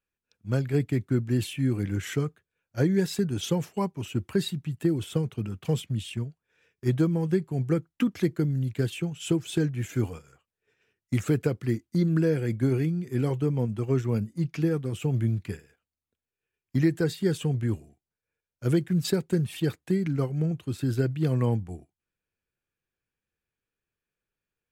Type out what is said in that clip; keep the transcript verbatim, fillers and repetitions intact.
malgré quelques blessures et le choc, a eu assez de sang-froid pour se précipiter au centre de transmission et demander qu'on bloque toutes les communications sauf celles du Führer. Il fait appeler Himmler et Göring et leur demande de rejoindre Hitler dans son bunker. Il est assis à son bureau. Avec une certaine fierté, il leur montre ses habits en lambeaux.